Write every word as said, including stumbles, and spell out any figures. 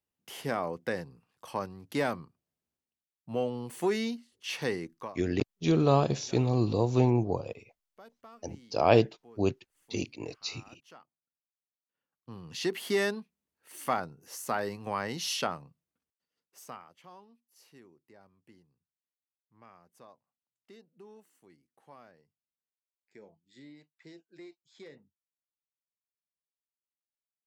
調定看檢，蒙灰斜角。You lived your life in a loving way and died with dignity. 五十篇凡西外上，沙倉潮點邊，馬作跌路飛快，強於霹靂顯。